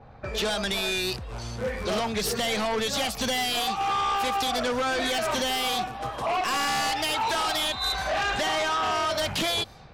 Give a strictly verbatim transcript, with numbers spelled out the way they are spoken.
Germany, the longest stay holders yesterday, fifteen in a row yesterday, and they've done it! They are the king!